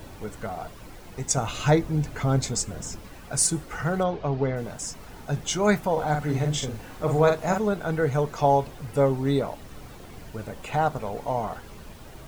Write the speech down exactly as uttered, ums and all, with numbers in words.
with God. It's a heightened consciousness, a supernal awareness, a joyful apprehension of what Evelyn Underhill called the real, with a capital R.